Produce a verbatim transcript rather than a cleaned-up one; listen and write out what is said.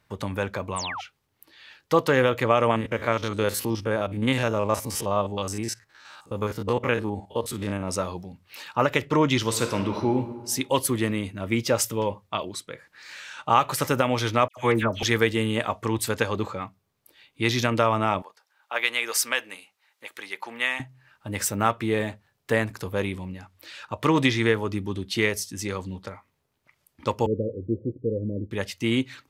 potom veľká blamáž. Toto je veľké varovanie pre každého, kto je v službe, aby nehľadal vlastnú slávu a zisk, lebo je to dopredu odsúdené na záhubu. Ale keď prúdiš vo Svetom duchu, si odsúdený na víťazstvo a úspech. A ako sa teda môžeš napojiť na Božie vedenie a prúd Svätého ducha? Ježiš nám dáva návod. Ak je niekto smedný, nech príde ku mne a nech sa napije ten, kto verí vo mňa. A prúdy živej vody budú tiecť z jeho vnútra. To povedal o duchu, ktorého mali prijať tí,